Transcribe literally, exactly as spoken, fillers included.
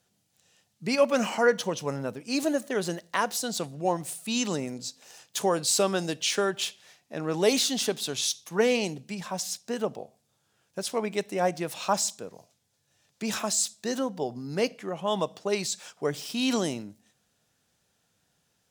Be open-hearted towards one another. Even if there's an absence of warm feelings towards some in the church and relationships are strained, be hospitable. That's where we get the idea of hospital. Be hospitable. Make your home a place where healing